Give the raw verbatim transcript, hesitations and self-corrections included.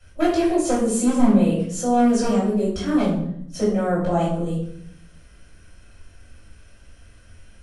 What difference does the season make, so long as we have a good time? Said Nora blithely.